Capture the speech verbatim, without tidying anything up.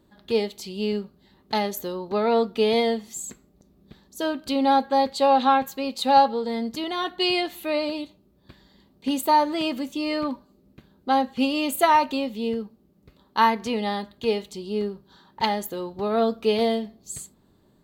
give to you as the world gives. So do not let your hearts be troubled, and do not be afraid. Peace I leave with you, my peace I give you. I do not give to you as the world gives.